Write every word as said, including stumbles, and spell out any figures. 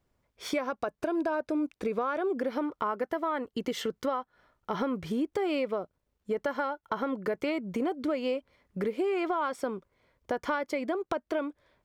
ह्यः पत्रं दातुं त्रिवारं गृहम् आगतवान् इति श्रुत्वा अहं भीत एव, यतः अहं गते दिनद्वये गृहे एव आसम्, तथा च इदं पत्रं